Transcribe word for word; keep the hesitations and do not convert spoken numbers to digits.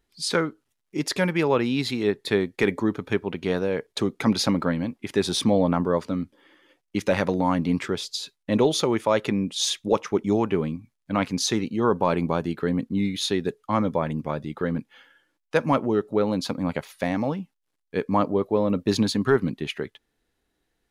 So it's going to be a lot easier to get a group of people together to come to some agreement if there's a smaller number of them, if they have aligned interests. And also if I can watch what you're doing and I can see that you're abiding by the agreement and you see that I'm abiding by the agreement, that might work well in something like a family. It might work well in a business improvement district.